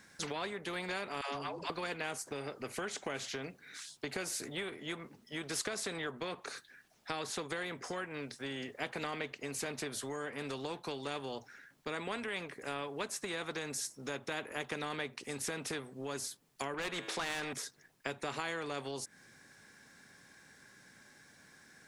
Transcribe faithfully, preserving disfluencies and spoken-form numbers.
While you're doing that, uh, I'll, I'll go ahead and ask the, the first question, because you, you, you discuss in your book how so very important the economic incentives were in the local level. But I'm wondering, uh, what's the evidence that that economic incentive was already planned at the higher levels?